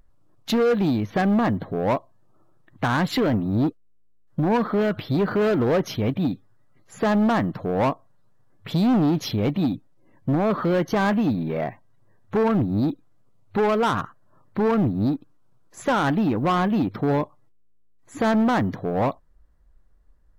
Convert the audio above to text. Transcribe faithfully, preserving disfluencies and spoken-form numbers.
遮利三曼陀、达舍尼、摩诃毗诃罗伽帝、三曼陀、毗尼伽帝、摩诃迦利也、波弥、波那、波弥、萨利哇利托、三曼陀。